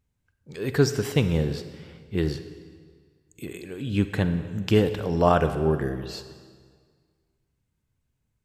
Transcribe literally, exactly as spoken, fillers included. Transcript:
Because the thing is, is you can get a lot of orders